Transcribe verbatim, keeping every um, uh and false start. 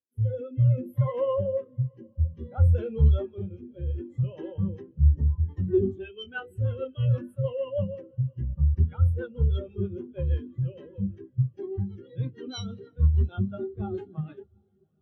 să mă însor, ca să nu rămân pe cior. Zice lumea să mă însor, ca să nu rămân pe cior. Încă un alt, încă un alt, dacă mai